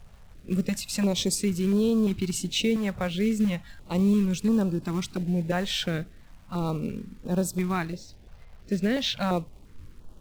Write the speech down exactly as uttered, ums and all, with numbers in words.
вот эти все наши соединения, пересечения по жизни, они нужны нам для того, чтобы мы дальше эм, развивались. Ты знаешь, э,